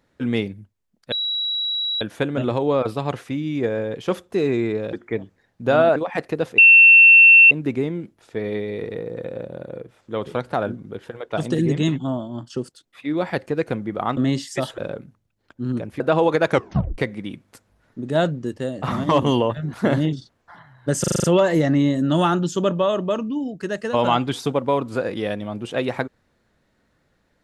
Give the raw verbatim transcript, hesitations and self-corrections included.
فيلمين. الفيلم اللي هو ظهر فيه آه، شفت آه، كده، ده في واحد كده في اند جيم في آه، لو اتفرجت على الفيلم بتاع شفت اند اند جيم، جيم، اه اه شفته. في واحد كده كان بيبقى عنده ماشي جيش، صح. آه، مم. كان في ده هو كده كان كان جديد. بجد تا- تمام والله. فهمت ماشي. بس هو يعني ان هو عنده سوبر باور برضو وكده كده هو ف ما عندوش سوبر باور زي- يعني ما عندوش اي حاجه